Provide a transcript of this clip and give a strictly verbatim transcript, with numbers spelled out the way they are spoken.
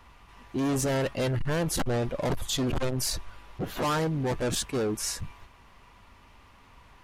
is an enhancement of children's fine motor skills.